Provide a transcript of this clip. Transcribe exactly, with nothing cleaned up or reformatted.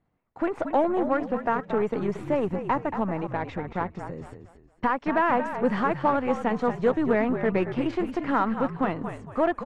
Quince only works with factories that use safe and ethical manufacturing practices. Pack your bags with high-quality essentials you'll be wearing for vacations to come with Quince. Go to